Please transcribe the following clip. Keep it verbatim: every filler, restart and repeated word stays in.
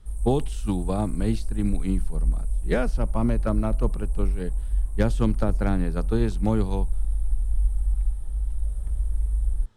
podsúva mainstreamu informácií. Ja sa pamätám na to, pretože ja som Tatranec a to je z môjho